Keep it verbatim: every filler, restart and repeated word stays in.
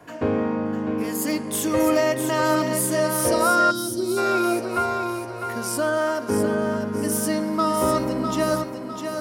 Is it too late now to say sorry? 'Cause I'm missing more than just